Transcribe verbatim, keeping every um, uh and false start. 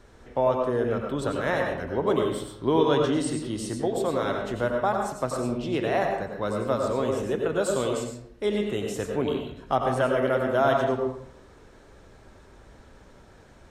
Repórter Natuzaneri, da Globo News. Lula disse que se Bolsonaro tiver participação direta com as invasões e depredações, ele tem que ser punido. Apesar da gravidade do